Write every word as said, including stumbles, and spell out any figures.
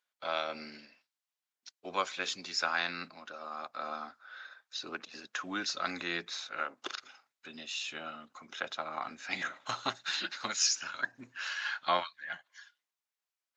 ähm, Oberflächendesign oder, äh, so diese Tools angeht, äh, bin ich, äh, kompletter Anfänger, muss ich sagen. Aber ja.